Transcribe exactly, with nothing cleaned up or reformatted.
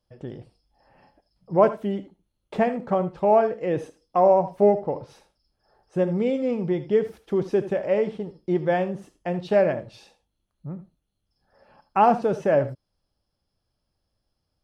What we can control is our focus, the meaning we give to situation, events, and challenge. Hmm? Ask yourself,